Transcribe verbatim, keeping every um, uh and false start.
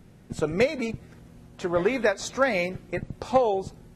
So maybe to relieve that strain, it pulls